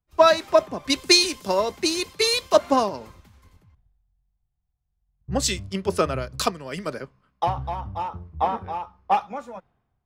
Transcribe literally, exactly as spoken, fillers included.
パイパパピピーパピピーパパ。もしインポスターなら噛むのは今だよ。ああああああもしもし。